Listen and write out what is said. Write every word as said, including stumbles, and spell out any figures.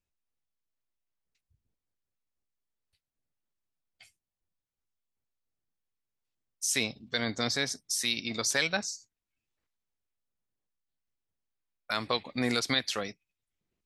Sí, pero entonces, sí, ¿y los Zeldas? Tampoco, ni los Metroid.